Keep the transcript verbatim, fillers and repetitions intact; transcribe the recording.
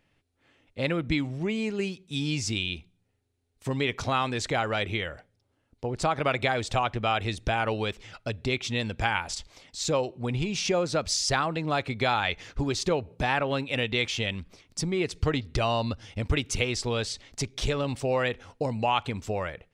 And it would be really easy for me to clown this guy right here. But we're talking about a guy who's talked about his battle with addiction in the past. So when he shows up sounding like a guy who is still battling an addiction, to me it's pretty dumb and pretty tasteless to kill him for it or mock him for it.